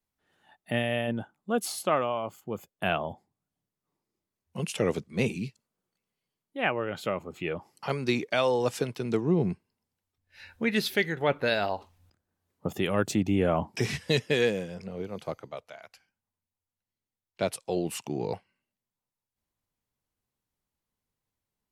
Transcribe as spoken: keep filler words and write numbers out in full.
And let's start off with L. Don't start off with me. Yeah, we're going to start off with you. I'm the elephant in the room. We just figured what the L. With the R T D L. No, we don't talk about that. That's old school.